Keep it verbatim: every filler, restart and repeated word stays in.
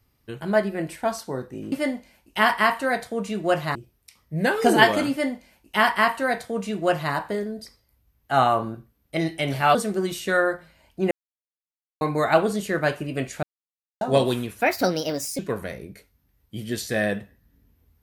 I'm not even trustworthy. Even a- after I told you what happened. No. Because I could even, a- after I told you what happened, um, and, and how I wasn't really sure, you know, where I wasn't sure if I could even trust myself. Well, when you first told me, it was super vague. You just said,